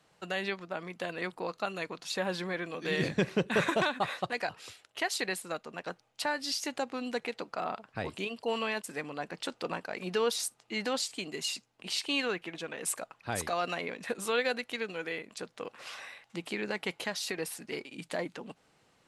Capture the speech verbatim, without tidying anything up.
大丈夫だみたいなよくわかんないことし始めるのいで、なんか、キャッシュレスだとなんか、チャージしてた分だけとか、はい。こう銀行のやつでもなんか、ちょっとなんか移動し、移動資金でし、資金移動できるじゃないですか。はい。使わないように。それができるので、ちょっと、できるだけキャッシュレスでいたいと思って。